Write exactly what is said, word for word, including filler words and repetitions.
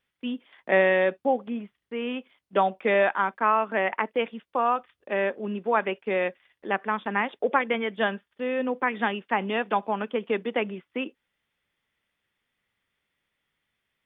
aussi euh, pour glisser. Donc, euh, encore euh, à Terry Fox euh, au niveau avec euh, la planche à neige, au parc Daniel Johnston, au parc Jean-Yves Faneuf. Donc, on a quelques buts à glisser.